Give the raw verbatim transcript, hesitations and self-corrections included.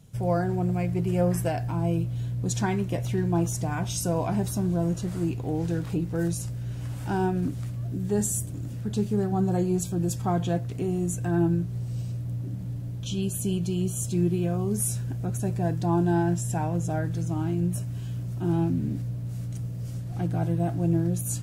before in one of my videos that I was trying to get through my stash, so I have some relatively older papers. Um, this particular one that I use for this project is um, G C D Studios. It looks like a Donna Salazar Designs. Um, I got it at Winners.